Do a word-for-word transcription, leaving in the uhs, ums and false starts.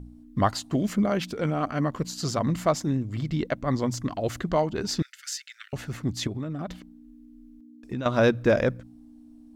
Magst du vielleicht äh, einmal kurz zusammenfassen, wie die App ansonsten aufgebaut ist und was sie genau für Funktionen hat? Innerhalb der App